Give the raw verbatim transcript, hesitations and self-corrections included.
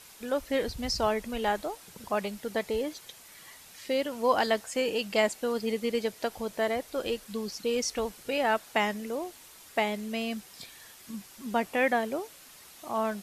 लो, फिर उसमें सॉल्ट मिला दो अकॉर्डिंग टू द टेस्ट। फिर वो अलग से एक गैस पे वो धीरे धीरे जब तक होता रहे तो एक दूसरे स्टोव पे आप पैन लो, पैन में बटर डालो और